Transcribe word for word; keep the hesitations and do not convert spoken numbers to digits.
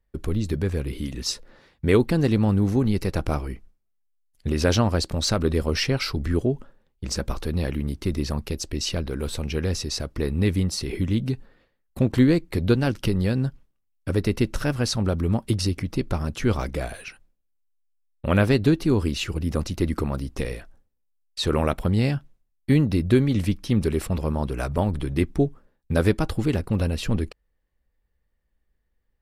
de police de Beverly Hills, mais aucun élément nouveau n'y était apparu. Les agents responsables des recherches au bureau, ils appartenaient à l'unité des enquêtes spéciales de Los Angeles et s'appelaient Nevins et Hullig, concluaient que Donald Kenyon avait été très vraisemblablement exécuté par un tueur à gages. On avait deux théories sur l'identité du commanditaire. Selon la première, une des deux mille victimes de l'effondrement de la banque de dépôt n'avait pas trouvé la condamnation de